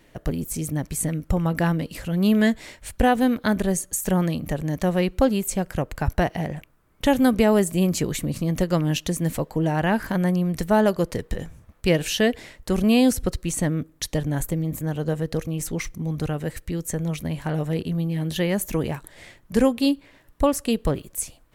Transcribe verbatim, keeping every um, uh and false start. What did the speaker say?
Policji z napisem Pomagamy i chronimy, w prawym adres strony internetowej policja kropka p l. Czarno-białe zdjęcie uśmiechniętego mężczyzny w okularach, a na nim dwa logotypy. Pierwszy turnieju z podpisem czternasty Międzynarodowy Turniej Służb Mundurowych w piłce nożnej halowej imienia Andrzeja Struja. Drugi Polskiej Policji.